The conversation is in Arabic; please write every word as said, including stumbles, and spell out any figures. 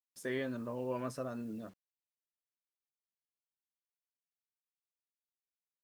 نفسيا اللي هو مثلا